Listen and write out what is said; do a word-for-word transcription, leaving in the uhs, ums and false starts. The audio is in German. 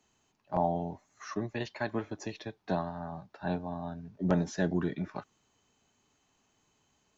Auf Schwimmfähigkeit wurde verzichtet, da Taiwan über eine sehr gute Infrastruktur